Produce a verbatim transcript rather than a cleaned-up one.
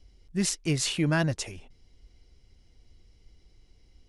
This is humanity.